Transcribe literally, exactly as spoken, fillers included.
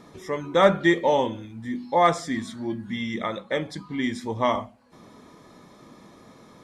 From that day on, the oasis would be an empty place for her.